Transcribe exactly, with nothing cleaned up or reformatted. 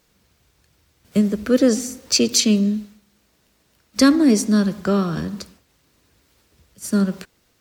In the Buddha's teaching, Dhamma is not a God. It's not a